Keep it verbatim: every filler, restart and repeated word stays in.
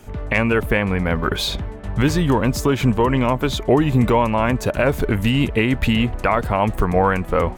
and their family members. Visit your installation voting office, or you can go online to f v a p dot com for more info.